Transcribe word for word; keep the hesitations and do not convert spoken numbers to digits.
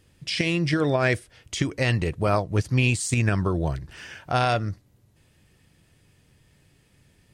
change your life to end it? Well, with me, C number one. Um,